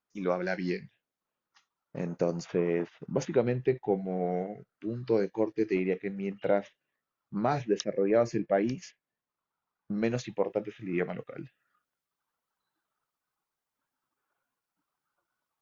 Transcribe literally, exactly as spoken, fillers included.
y lo habla bien. Entonces, básicamente como punto de corte te diría que mientras más desarrollado es el país, menos importante es el idioma local.